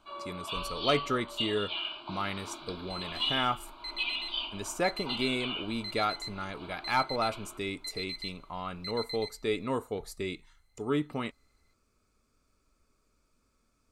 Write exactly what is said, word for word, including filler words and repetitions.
Team this one. So like Drake here, minus the one and a half. In the second game we got tonight, we got Appalachian State taking on Norfolk State. Norfolk State, three point